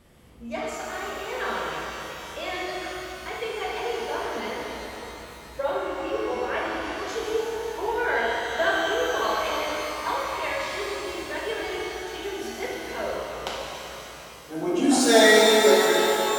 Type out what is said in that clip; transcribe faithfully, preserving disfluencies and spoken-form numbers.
Yes, I am. And I think that any government from the people, by the people, should be for the people. And healthcare shouldn't be regulated to your zip code. And would you say